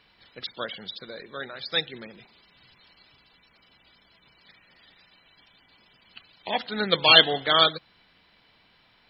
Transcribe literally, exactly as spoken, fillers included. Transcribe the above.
expressions today. Very nice. Thank you, Mandy. Often in the Bible, God